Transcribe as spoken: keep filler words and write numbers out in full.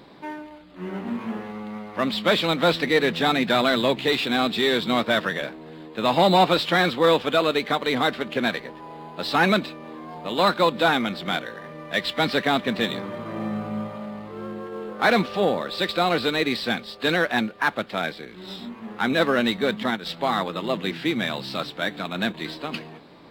From Special Investigator Johnny Dollar, location Algiers, North Africa, to the Home Office, Transworld Fidelity Company, Hartford, Connecticut. Assignment, the Lorco Diamonds matter. Expense account continued. Item four, six dollars and eighty cents, dinner and appetizers. I'm never any good trying to spar with a lovely female suspect on an empty stomach.